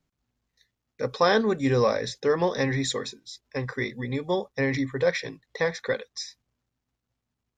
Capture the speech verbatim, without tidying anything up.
The plan would utilize thermal energy sources and create renewable energy production tax credits.